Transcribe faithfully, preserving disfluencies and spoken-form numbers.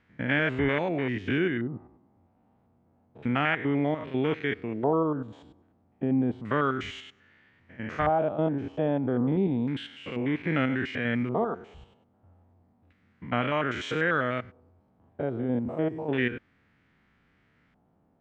As we always do, tonight we want to look at the words in this verse and try to understand their meanings so we can understand the verse. My daughter Sarah has been faithfully